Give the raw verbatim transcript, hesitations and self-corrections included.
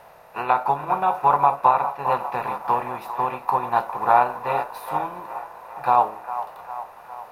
La comuna forma parte del territorio histórico y natural de Sundgau.